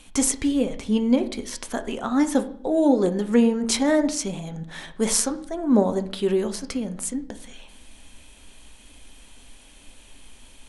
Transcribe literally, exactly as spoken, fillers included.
disappeared, he noticed that the eyes of all in the room turned to him with something more than curiosity and sympathy.